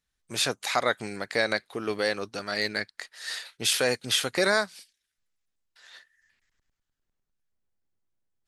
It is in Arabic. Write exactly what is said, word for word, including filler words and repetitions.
مش هتتحرك من مكانك، كله باين قدام عينك. مش فاك مش فاكرها.